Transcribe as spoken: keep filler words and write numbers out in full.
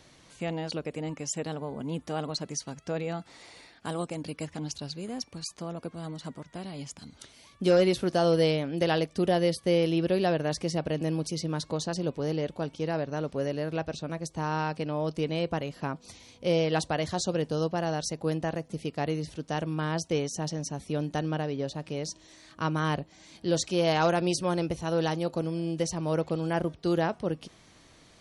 lo que tienen que ser algo bonito, algo satisfactorio, algo que enriquezca nuestras vidas, pues todo lo que podamos aportar, ahí estamos. Yo he disfrutado de, de la lectura de este libro y la verdad es que se aprenden muchísimas cosas y lo puede leer cualquiera, ¿verdad? Lo puede leer la persona que está que no tiene pareja. Eh, las parejas, sobre todo, para darse cuenta, rectificar y disfrutar más de esa sensación tan maravillosa que es amar. Los que ahora mismo han empezado el año con un desamor o con una ruptura, porque